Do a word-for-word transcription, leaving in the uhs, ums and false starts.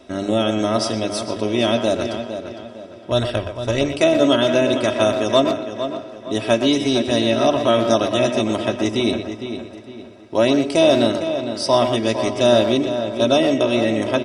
من أنواع المعاصي ما تسقط به عدالته والحفظ، فإن كان مع ذلك حافظا لحديثه فهي أرفع درجات المحدثين. وإن كان صاحب كتاب فلا ينبغي أن يحدث